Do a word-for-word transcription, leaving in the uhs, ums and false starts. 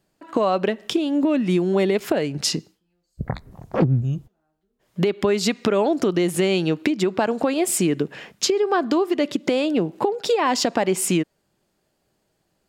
A cobra que engoliu um elefante. Uhum. Depois de pronto o desenho, pediu para um conhecido: tire uma dúvida que tenho, com o que acha parecido?